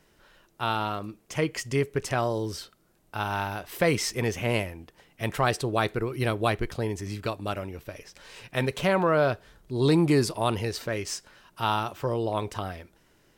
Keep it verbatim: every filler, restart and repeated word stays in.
um, takes Dev Patel's uh, face in his hand and tries to wipe it, you know, wipe it clean and says, "You've got mud on your face." And the camera lingers on his face uh, for a long time.